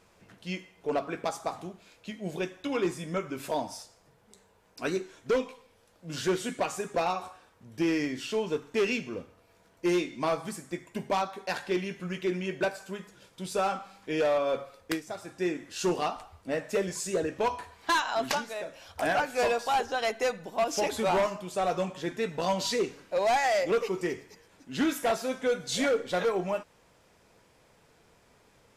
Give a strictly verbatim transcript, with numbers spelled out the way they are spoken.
qui qu'on appelait Passe-Partout, qui ouvrait tous les immeubles de France. Voyez? Donc, je suis passé par des choses terribles. Et ma vie, c'était Tupac, R. Kelly, Public Enemy, Blackstreet, tout ça. Et, euh, et ça, c'était Shora, hein, T L C à l'époque. Ah, en tant que, en hein, tant que Fox, le pasteur était branché. Foxy Brown, tout ça là. Donc, j'étais branché. Ouais. De l'autre côté. Jusqu'à ce que Dieu, j'avais au moins